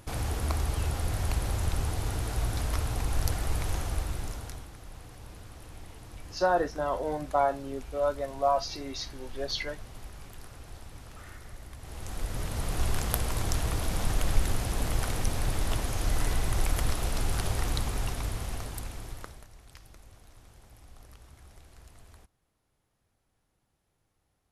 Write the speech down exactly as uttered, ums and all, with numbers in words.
The site is now owned by Newburgh and Lost City School District.